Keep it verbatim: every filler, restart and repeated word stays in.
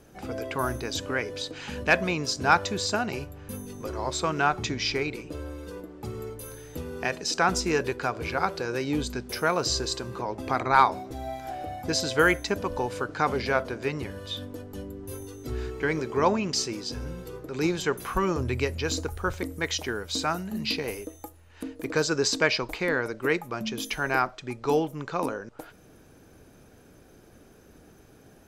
for the Torrontés grapes. That means not too sunny, but also not too shady. At Estancia de Cavallata, they used a trellis system called parral. This is very typical for Cavallata vineyards. During the growing season, the leaves are pruned to get just the perfect mixture of sun and shade. Because of this special care, the grape bunches turn out to be golden color.